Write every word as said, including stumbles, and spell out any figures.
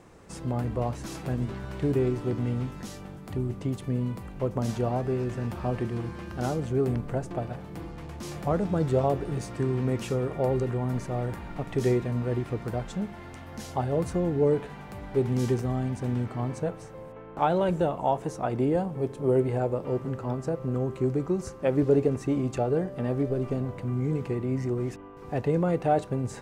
My boss spent two days with me to teach me what my job is and how to do it, and I was really impressed by that. Part of my job is to make sure all the drawings are up to date and ready for production. I also work with new designs and new concepts. I like the office idea, which where we have an open concept, no cubicles. Everybody can see each other and everybody can communicate easily. At A M I Attachments,